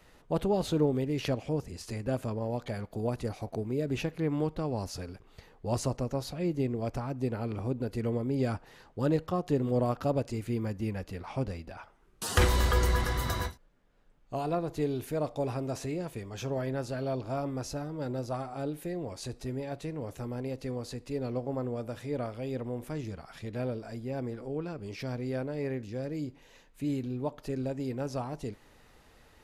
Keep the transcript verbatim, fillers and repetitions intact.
وتواصل ميليشيا الحوثي استهداف مواقع القوات الحكومية بشكل متواصل وسط تصعيد وتعد على الهدنة الأممية ونقاط المراقبة في مدينة الحديدة. أعلنت الفرق الهندسية في مشروع نزع الألغام مسام نزع ألف وستمائة وثمانية وستين لغما وذخيرة غير منفجرة خلال الأيام الأولى من شهر يناير الجاري، في الوقت الذي نزعت